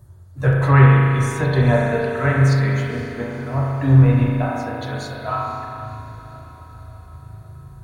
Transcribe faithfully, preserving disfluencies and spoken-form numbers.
The train is sitting at the train station with not too many passengers around.